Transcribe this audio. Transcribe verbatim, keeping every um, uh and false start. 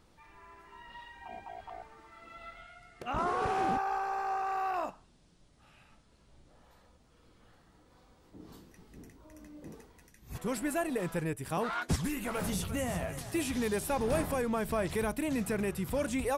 Ah! تۆش بێزاری لە ئینتەرنێتی خاو؟ بیگە بە تیشکنێت تیشکنێت لێستا بە وای فای و مای فای کێراترین ئینتەرنێتی فۆر جی ئێڵ